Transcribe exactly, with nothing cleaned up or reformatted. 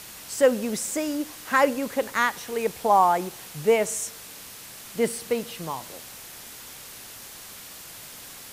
So you see how you can actually apply this, this speech model.